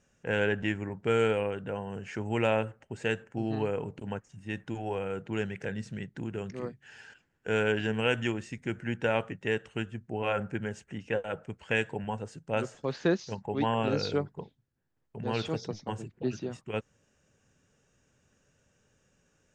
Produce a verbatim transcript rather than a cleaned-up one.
Heu, les développeurs dans Chevaux là procèdent Mmh pour, mh. heu, automatiser tout, heu, tous les mécanismes et tout donc Ouais. heu, heu, j'aimerais bien aussi que plus tard peut-être tu pourras un peu m'expliquer à peu près comment ça se Le passe. process? Donc Oui, comment, bien sûr, heu, co bien comment le sûr, ça traitement sera se avec passe plaisir. histoire